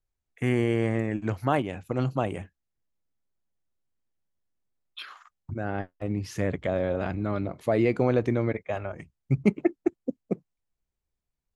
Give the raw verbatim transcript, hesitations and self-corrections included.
Eh, los mayas, fueron los mayas. Nah, ni cerca, de verdad. No, no, fallé como el latinoamericano ahí.